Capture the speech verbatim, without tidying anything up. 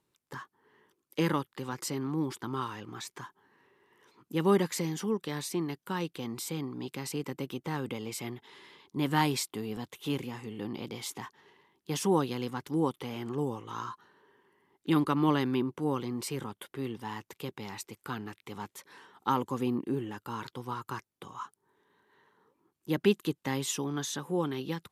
totta, erottivat sen muusta maailmasta. Ja voidakseen sulkea sinne kaiken sen, mikä siitä teki täydellisen, ne väistyivät kirjahyllyn edestä ja suojelivat vuoteen luolaa, jonka molemmin puolin sirot pylväät kepeästi kannattivat alkovin yllä kaartuvaa kattoa. Ja pitkittäissuunnassa huone jatkui